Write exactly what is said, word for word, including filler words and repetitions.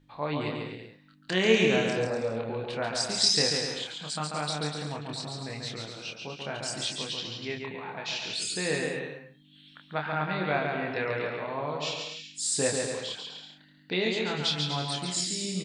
های غیر از ارائه‌های قطر اصلی صفر. مثلا فرض کنید که ماتریسمون به این صورت باشه، قطر اصلیش باشه یک و هشت و سه و همه بقیه ارائه‌هاش صفر باشه. به یک همچین ماتریسی